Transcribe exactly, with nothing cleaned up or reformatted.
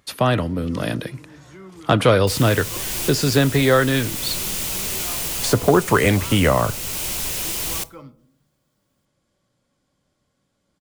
its final moon landing. I'm Giles Snyder. This is N P R News. Support for N P R